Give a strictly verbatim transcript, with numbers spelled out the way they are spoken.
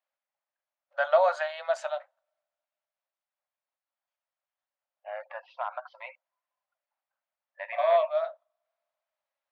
ده اللي هو زي ايه مثلا؟ انت تسمع ماكس بين؟ اه بقى